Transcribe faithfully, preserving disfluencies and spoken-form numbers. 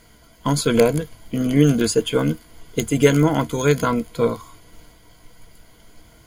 Encelade, une lune de Saturne, est également entourée d'un tore.